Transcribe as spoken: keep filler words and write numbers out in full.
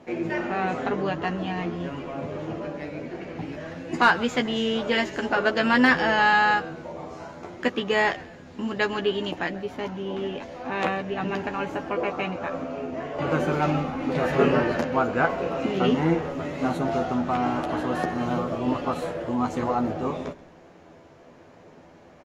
uh, perbuatannya lagi. Pak, bisa dijelaskan Pak bagaimana uh, ketiga muda-mudi ini Pak bisa di, uh, diamankan oleh Satpol P P ini Pak? Berdasarkan berdasarkan warga, kami langsung ke tempat kos rumah kos rumah sewaan itu.